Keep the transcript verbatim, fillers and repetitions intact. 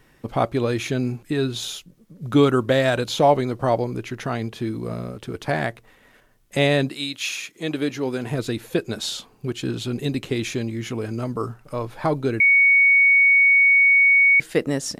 the population is good or bad at solving the problem that you're trying to uh, to attack. And each individual then has a fitness, which is an indication, usually a number, of how good it is. Fitness